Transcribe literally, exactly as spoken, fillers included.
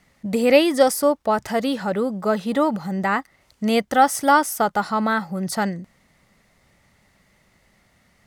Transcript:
धेरैजसो पथरीहरू गहिरोभन्दा नेत्रश्ल सतहमा हुन्छन्।